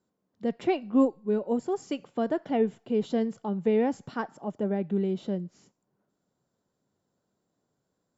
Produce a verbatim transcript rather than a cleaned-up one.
The trade group will also seek further clarifications on various parts of the regulations